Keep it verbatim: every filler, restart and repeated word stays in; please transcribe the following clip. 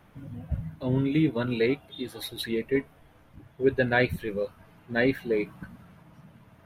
Only one lake is associated with the Knife River, Knife Lake.